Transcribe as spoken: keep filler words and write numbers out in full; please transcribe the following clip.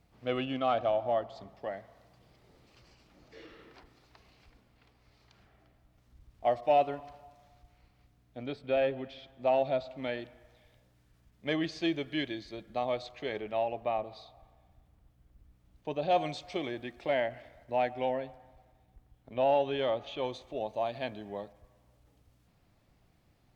May we unite our hearts in prayer. Our Father, in this day which Thou hast made, may we see the beauties that Thou hast created all about us. For the heavens truly declare Thy glory, and all the earth shows forth Thy handiwork.